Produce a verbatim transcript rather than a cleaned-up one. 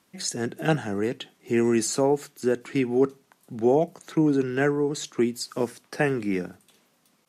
Vexed and unhurried, he resolved that he would walk through the narrow streets of Tangier.